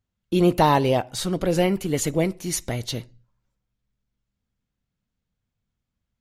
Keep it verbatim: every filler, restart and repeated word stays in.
In Italia sono presenti le seguenti specie.